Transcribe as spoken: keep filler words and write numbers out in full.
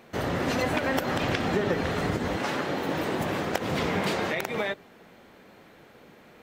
Thank you ma'am.